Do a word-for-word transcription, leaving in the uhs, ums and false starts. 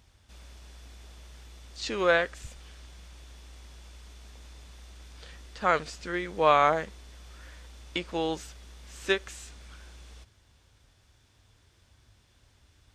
two x times three y equals six